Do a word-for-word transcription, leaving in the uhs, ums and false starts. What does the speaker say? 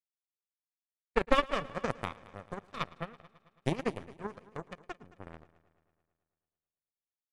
这张建国的嗓子都差不声，鼻子眼珠子都快瞪出来了。